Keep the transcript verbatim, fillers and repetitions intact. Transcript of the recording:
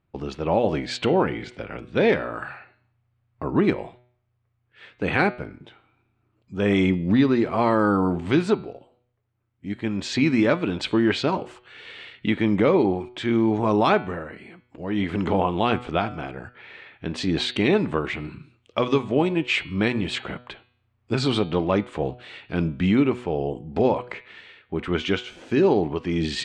is that all these stories that are there are real. They happened. They really are visible. You can see the evidence for yourself. You can go to a library, or you can go online for that matter, and see a scanned version of the Voynich manuscript. This was a delightful and beautiful book, which was just filled with these